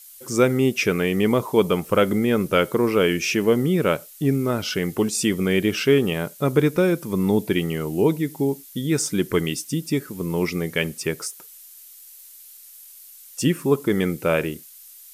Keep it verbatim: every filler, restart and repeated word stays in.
замеченные мимоходом фрагменты окружающего мира и наши импульсивные решения обретают внутреннюю логику, если поместить их в нужный контекст. Тифлокомментарий.